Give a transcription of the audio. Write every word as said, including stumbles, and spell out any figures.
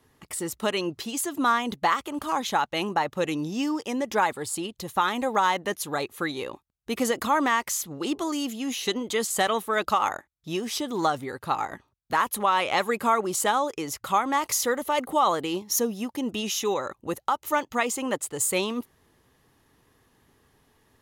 CarMax is putting peace of mind back in car shopping by putting you in the driver's seat to find a ride that's right for you. Because at CarMax, we believe you shouldn't just settle for a car. You should love your car. That's why every car we sell is CarMax certified quality, so you can be sure with upfront pricing that's the same.